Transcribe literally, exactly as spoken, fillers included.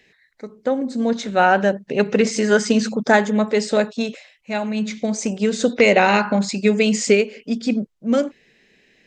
Tô tão desmotivada. Eu preciso assim escutar de uma pessoa que realmente conseguiu superar, conseguiu vencer e que